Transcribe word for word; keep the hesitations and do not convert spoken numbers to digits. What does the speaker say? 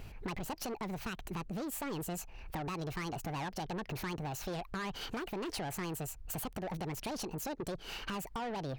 My perception of the fact that these sciences, though badly defined as to their object and not confined to their sphere, are, like the natural sciences, susceptible of demonstration and certainty, has already